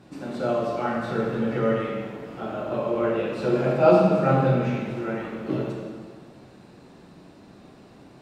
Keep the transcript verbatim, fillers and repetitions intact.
themselves aren't sort of the majority uh, of our data. So we have thousands of runtime machines running